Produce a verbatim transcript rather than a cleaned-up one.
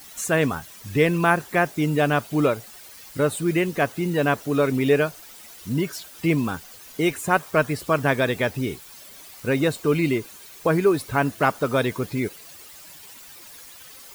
सयमा डेनमार्कका तीनजना पुलर र स्विडेनका तीनजना पुलर मिलेर मिक्स्ड टिममा एकसाथ प्रतिस्पर्धा गरेका थिए र यस टोलीले पहिलो स्थान प्राप्त गरेको थियो।